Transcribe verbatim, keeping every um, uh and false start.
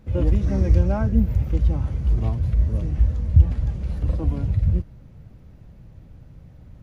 Riechen le grenadi che c'ha. Bravo. Bravo.